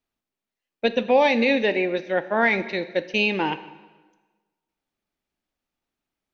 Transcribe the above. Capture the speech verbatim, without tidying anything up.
But the boy knew that he was referring to Fatima.